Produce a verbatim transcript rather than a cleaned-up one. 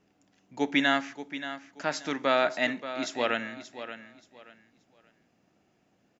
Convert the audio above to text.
Gopinath, Kasturba and Iswaran.